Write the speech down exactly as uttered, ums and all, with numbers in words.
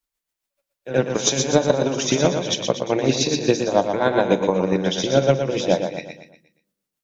El procés de la traducció es pot conèixer des de la plana de coordinació del projecte.